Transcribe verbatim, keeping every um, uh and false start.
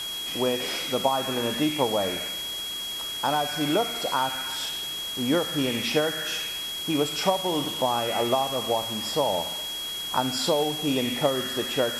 with the Bible in a deeper way. And as he looked at the European church, he was troubled by a lot of what he saw. And so he encouraged the church